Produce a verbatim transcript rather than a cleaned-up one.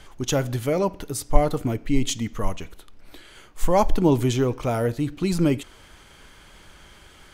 which I've developed as part of my PhD project. For optimal visual clarity, please make